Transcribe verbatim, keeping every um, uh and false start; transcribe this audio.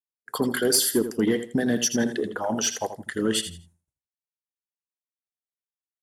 Kongress für Projektmanagement in Garmisch-Partenkirchen.